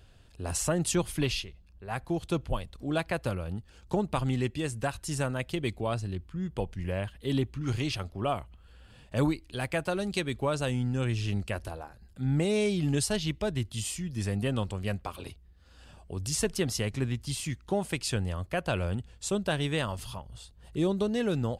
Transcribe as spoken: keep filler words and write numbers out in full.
La ceinture fléchée, la courte pointe ou la Catalogne comptent parmi les pièces d'artisanat québécoises les plus populaires et les plus riches en couleurs. Eh oui, la Catalogne québécoise a une origine catalane, mais il ne s'agit pas des tissus des Indiens dont on vient de parler. Au dix-septième siècle, des tissus confectionnés en Catalogne sont arrivés en France et ont donné le nom